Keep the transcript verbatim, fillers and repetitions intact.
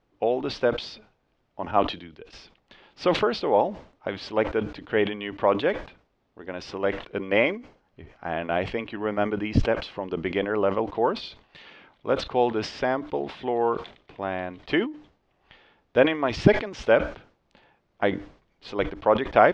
all the steps on how to do this. So first of all, I've selected to create a new project. We're going to select a name, and I think you remember these steps from the beginner level course. Let's call this sample floor plan two. Then in my second step, I select the project type.